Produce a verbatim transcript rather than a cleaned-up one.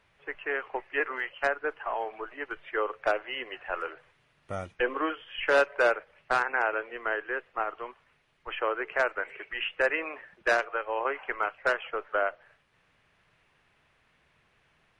چه که خب یه رویکرد تعاملی بسیار قوی میطلبه. بله. امروز شاید در صحن علنی مجلس مردم مشاهده کردن که بیشترین دغدغه‌هایی که مطرح شد و